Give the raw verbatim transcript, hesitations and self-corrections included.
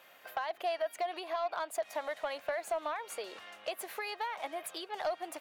five K that's going to be held on September twenty-first on Larmsey. It's a free event and it's even open to